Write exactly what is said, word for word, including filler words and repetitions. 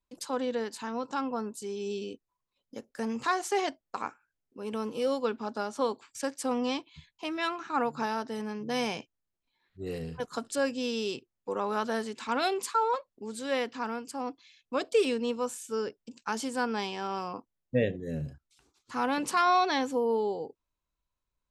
처리를 잘못한 건지 약간 탈세했다, 뭐 이런 의혹을 받아서 국세청에 해명하러 가야 되는데 예. 갑자기 뭐라고 해야 되지? 다른 차원? 우주의 다른 차원? 멀티 유니버스 아시잖아요. 네네. 다른 차원에서